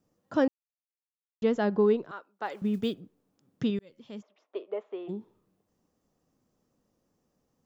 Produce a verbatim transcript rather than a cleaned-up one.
Consumer are going up, but rebate period has stayed the same.